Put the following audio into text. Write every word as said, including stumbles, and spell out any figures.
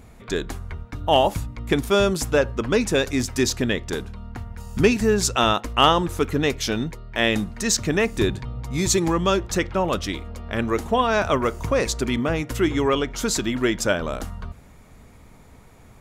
Off confirms that the meter is disconnected. Meters are armed for connection and disconnected using remote technology and require a request to be made through your electricity retailer.